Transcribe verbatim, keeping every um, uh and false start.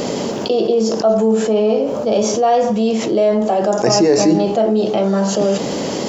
It is a buffet. There is sliced beef, lamb, tiger prawns, marinated meat and mussels.